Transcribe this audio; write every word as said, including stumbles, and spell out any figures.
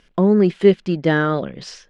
Only fifty dollars.